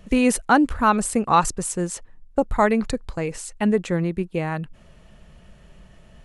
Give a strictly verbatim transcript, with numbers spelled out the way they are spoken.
These unpromising auspices, the parting took place and the journey began.